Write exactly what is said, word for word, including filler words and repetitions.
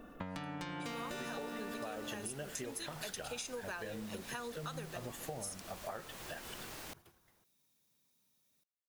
By Janina Fialkowska have been the victim of a form of art theft.